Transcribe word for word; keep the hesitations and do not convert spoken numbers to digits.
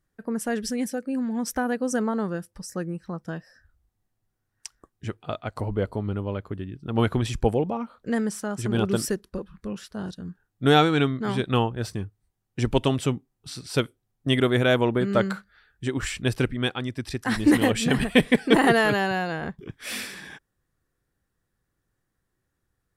Jako myslela, že by se něco takového mohlo stát jako Zemanovi v posledních letech. Že, a, a koho by jako jmenoval jako dědic? Nebo jako myslíš po volbách? Nemyslela jsem o Dusit ten... polštářem. No já vím jenom, no. že no jasně. Že potom, co se někdo vyhraje volby, mm. tak že už nestrpíme ani ty tři týdny s Milošem. ne, ne, ne, ne, ne.